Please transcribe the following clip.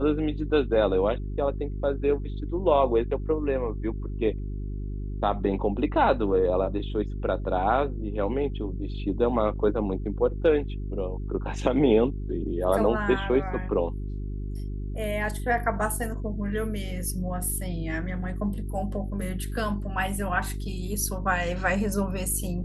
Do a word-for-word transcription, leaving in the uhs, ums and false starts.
todas as medidas dela. Eu acho que ela tem que fazer o vestido logo. Esse é o problema, viu? Porque tá bem complicado. Ela deixou isso para trás e realmente o vestido é uma coisa muito importante pro, pro casamento e ela claro. não deixou isso pronto. É, acho que vai acabar sendo com o Julio mesmo, assim. A minha mãe complicou um pouco o meio de campo, mas eu acho que isso vai, vai resolver sim.